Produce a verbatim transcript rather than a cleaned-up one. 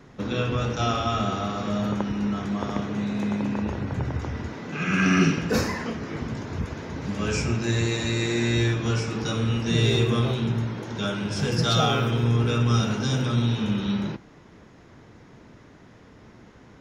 भगवता नमामि। वसुदेवसुतं देवं कंसचाणूरमर्दनं